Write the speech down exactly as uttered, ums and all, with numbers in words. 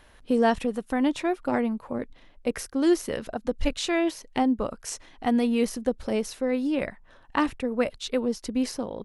He left her the furniture of Gardencourt, exclusive of the pictures and books, and the use of the place for a year, after which it was to be sold.